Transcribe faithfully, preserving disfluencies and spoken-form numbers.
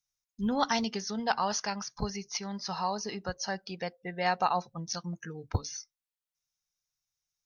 Nur eine gesunde Ausgangsposition zu Hause überzeugt die Wettbewerber auf unserem Globus.